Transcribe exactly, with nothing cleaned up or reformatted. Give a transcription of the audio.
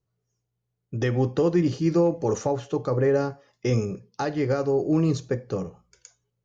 Debutó dirigido por Fausto Cabrera en "Ha llegado un inspector".